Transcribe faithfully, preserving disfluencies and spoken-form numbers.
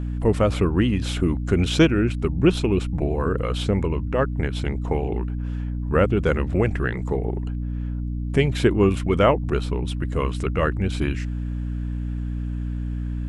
Professor Rees, who considers the bristleless boar a symbol of darkness and cold, rather than of winter and cold, thinks it was without bristles because the darkness is